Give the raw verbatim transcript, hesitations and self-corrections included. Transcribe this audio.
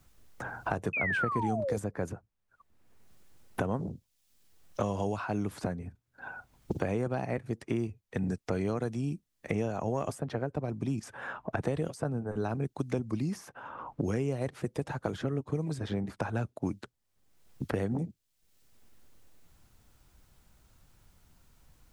هتبقى مش فاكر يوم كذا كذا. تمام. اه هو حله في ثانية. فهي بقى عرفت ايه ان الطيارة دي، هي هو اصلا شغال تبع البوليس، اتاري اصلا ان اللي عامل الكود ده البوليس، وهي عرفت تضحك على شارلوك هولمز عشان يفتح لها الكود. فاهمني؟